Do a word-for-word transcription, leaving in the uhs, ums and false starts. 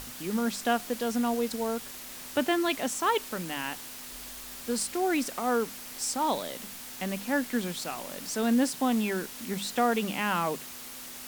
humor stuff that doesn't always work. But then, like, aside from that, the stories are solid, and the characters are solid. So in this one, you're you're starting out